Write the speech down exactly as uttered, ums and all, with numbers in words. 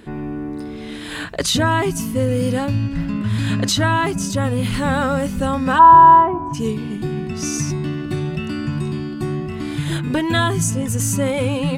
I tried to fill it up, I tried to drown it out with all my tears, but now it stays the same.